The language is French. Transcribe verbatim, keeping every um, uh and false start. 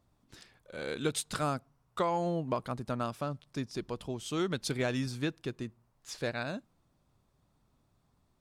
Euh, là, tu te rends compte, bon, quand tu es un enfant, tu n'es pas trop sûr, mais tu réalises vite que tu es différent.